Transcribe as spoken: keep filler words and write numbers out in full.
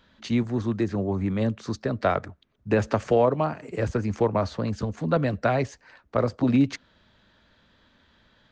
do desenvolvimento sustentável. Desta forma, essas informações são fundamentais para as políticas